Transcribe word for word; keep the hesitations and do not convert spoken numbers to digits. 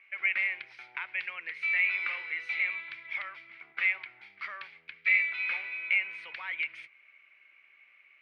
Evidence, I've been on the same road as him, her, them, curve, then won't end, so I ex-